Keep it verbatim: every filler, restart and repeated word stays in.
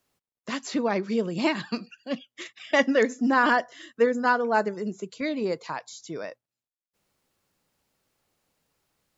that's who I really am. And there's not, there's not a lot of insecurity attached to it.